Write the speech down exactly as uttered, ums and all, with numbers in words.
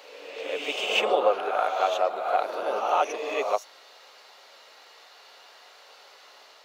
E, peki kim olabilir arkadaşlar bu karakter? Yani daha çok direkt